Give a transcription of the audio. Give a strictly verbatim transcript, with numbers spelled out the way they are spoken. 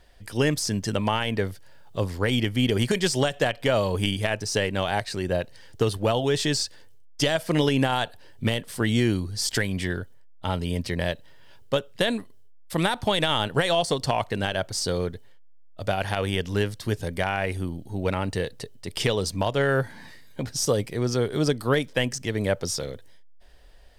glimpse into the mind of of Ray DeVito. He couldn't just let that go. He had to say, no, actually, that those well wishes definitely not meant for you, stranger on the internet. But then from that point on, Ray also talked in that episode about how he had lived with a guy who who went on to to, to kill his mother. It was like it was a it was a great Thanksgiving episode.